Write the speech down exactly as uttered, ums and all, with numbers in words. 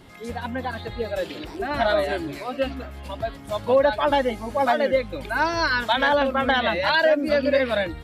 এই আপনাকে আরেকটা বিয়ে করাই দিই না ও যে সবাই সব বউটা পাল্টাই দেই বউ পাল্টাই দেই একদম না পাল্টালাম পাল্টালাম আরে বিয়ে করে করেন